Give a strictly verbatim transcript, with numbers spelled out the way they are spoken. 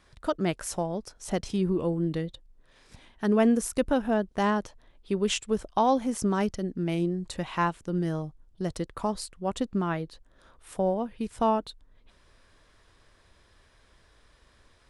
"Could make salt," said he who owned it. And when the skipper heard that, he wished with all his might and main to have the mill, let it cost what it might, for, he thought,